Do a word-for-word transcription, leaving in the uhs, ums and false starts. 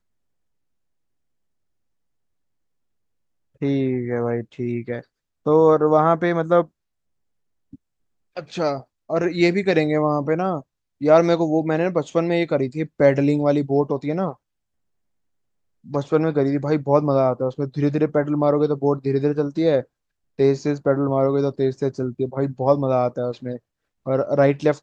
ठीक है भाई, ठीक है। तो और वहां पे मतलब, अच्छा, और ये भी करेंगे वहां पे ना। यार मेरे को वो, मैंने बचपन में ये करी थी, पेडलिंग वाली बोट होती है ना, बचपन में करी थी भाई, बहुत मजा आता है उसमें। धीरे धीरे पेडल मारोगे तो बोट धीरे धीरे चलती है, तेज तेज पेडल मारोगे तो तेज तेज चलती है भाई, बहुत मजा आता है उसमें। और राइट लेफ्ट